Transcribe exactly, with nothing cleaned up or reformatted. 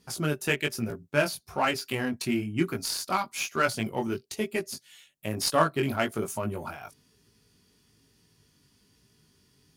last minute tickets and their best price guarantee, you can stop stressing over the tickets and start getting hyped for the fun you'll have.